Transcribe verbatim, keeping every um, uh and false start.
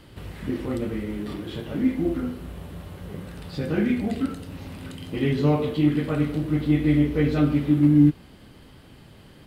Des fois, il y avait sept à huit couples. sept à huit couples. Et les autres qui n'étaient pas des couples, qui étaient les paysans qui étaient venus